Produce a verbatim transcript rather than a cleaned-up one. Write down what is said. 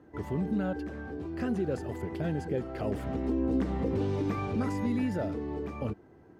gefunden hat, kann sie das auch für kleines Geld kaufen. Mach's wie Lisa und